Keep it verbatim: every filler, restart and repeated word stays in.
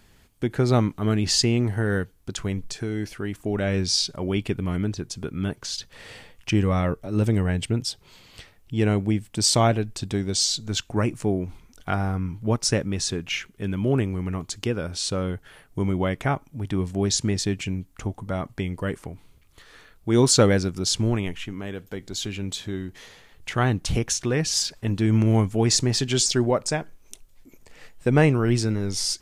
because I'm I'm only seeing her between two, three, four days a week at the moment. It's a bit mixed due to our living arrangements. You know, we've decided to do this this grateful um, WhatsApp message in the morning when we're not together. So when we wake up, we do a voice message and talk about being grateful. We also, as of this morning, actually made a big decision to try and text less and do more voice messages through WhatsApp. The main reason is